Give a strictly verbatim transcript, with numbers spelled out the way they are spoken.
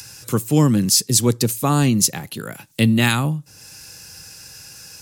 Performance is what defines Acura. And now,